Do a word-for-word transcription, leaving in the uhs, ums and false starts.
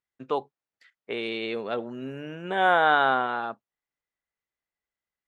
To eh, alguna